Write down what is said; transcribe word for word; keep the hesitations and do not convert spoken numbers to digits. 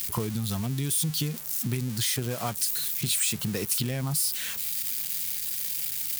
koyduğun zaman diyorsun ki beni dışarı artık hiçbir şekilde etkileyemez.